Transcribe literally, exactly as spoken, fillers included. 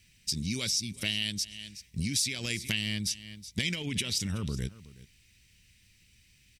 and U S C fans and U C L A fans, they know who Justin Herbert is.